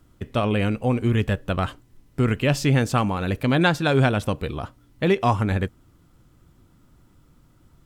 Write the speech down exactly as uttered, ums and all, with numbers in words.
Tallien on yritettävä pyrkiä siihen samaan, eli mennään sillä yhdellä stopilla, eli ahnehdit.